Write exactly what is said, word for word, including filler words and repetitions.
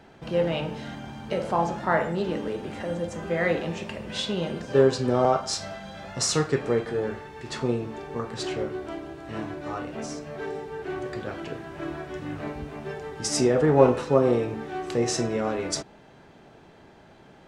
Giving, it falls apart immediately because it's a very intricate machine. There's not a circuit breaker between orchestra and audience, the conductor. You know, you see everyone playing facing the audience.